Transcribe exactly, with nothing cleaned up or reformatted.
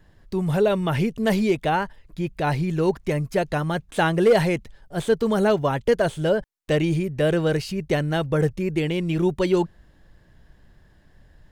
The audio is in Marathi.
तुम्हाला माहीत नाहीये का की काही लोक त्यांच्या कामात चांगले आहेत असं तुम्हाला वाटत असलं तरीही दरवर्षी त्यांना बढती देणे निरुपयोगी